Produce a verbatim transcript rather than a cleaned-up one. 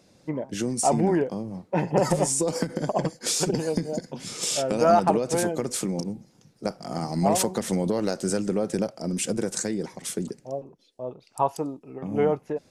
سينا جون سينا ابويا. اه بالظبط. حرفيا يعني. يعني لا لا، ده انا دلوقتي حرفيا. فكرت في الموضوع. لا، عمال اه افكر في موضوع الاعتزال دلوقتي. لا، انا مش قادر اتخيل حرفيا. خالص خالص حاصل اه. لويالتي